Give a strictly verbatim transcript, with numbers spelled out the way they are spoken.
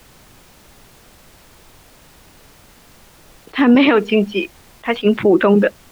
他没有经济，他挺普通的。